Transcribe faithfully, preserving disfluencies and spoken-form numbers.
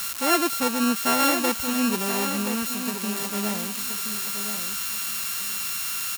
Where are the children who fell out of their triangulated and